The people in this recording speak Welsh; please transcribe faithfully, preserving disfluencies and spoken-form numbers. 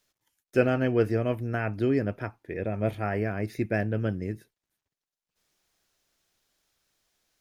Dyna newyddion ofnadwy yn y papur am y rhai aeth i ben y mynydd.